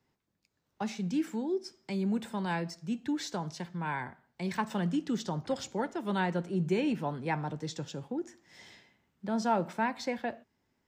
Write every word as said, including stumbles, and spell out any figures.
Als je die voelt en je moet vanuit die toestand, zeg maar, en je gaat vanuit die toestand toch sporten, vanuit dat idee van, ja, maar dat is toch zo goed, dan zou ik vaak zeggen,